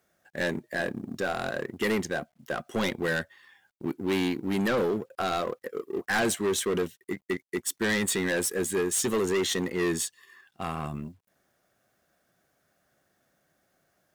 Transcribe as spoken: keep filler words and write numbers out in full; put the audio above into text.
and and uh, getting to that that point where we we know uh, as we're sort of experiencing as as the civilization is um,